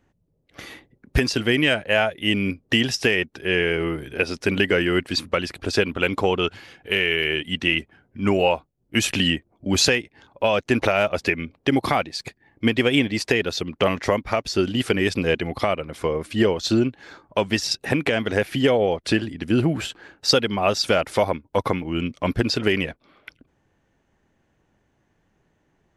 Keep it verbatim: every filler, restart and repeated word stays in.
Pennsylvania er en delstat, øh, altså den ligger jo, hvis vi bare lige skal placere den på landkortet, øh, i det nordøstlige U S A, og den plejer at stemme demokratisk. Men det var en af de stater, som Donald Trump hapsede lige for næsen af demokraterne for fire år siden. Og hvis han gerne vil have fire år til i Det Hvide Hus, så er det meget svært for ham at komme uden om Pennsylvania.